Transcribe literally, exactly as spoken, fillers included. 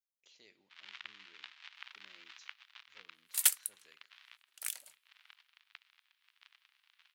lliw yng Nghymru gwneud rownd ychydig.